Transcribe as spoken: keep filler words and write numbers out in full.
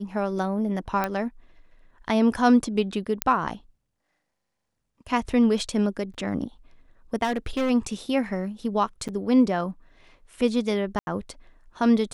her alone in the parlor. "I am come to bid you good-bye." Catherine wished him a good journey. Without appearing to hear her, he walked to the window, fidgeted about, hummed a